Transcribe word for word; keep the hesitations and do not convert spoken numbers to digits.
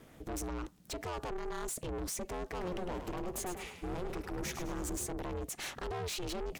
Pozvala. Čekala tam na nás i nositelka lidové tradice Lenka Krušková ze Sebranic a další ženy,